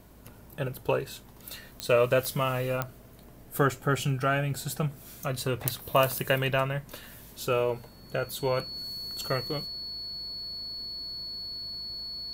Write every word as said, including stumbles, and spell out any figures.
in its place. So that's my uh, first person driving system. I just have a piece of plastic I made down there. So that's what it's currently